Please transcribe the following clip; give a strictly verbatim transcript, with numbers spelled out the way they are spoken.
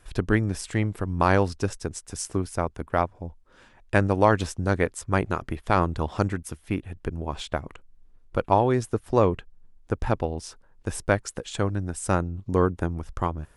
to bring the stream from miles distance to sluice out the gravel, and the largest nuggets might not be found till hundreds of feet had been washed out. But always the float, the pebbles, the specks that shone in the sun lured them with promise.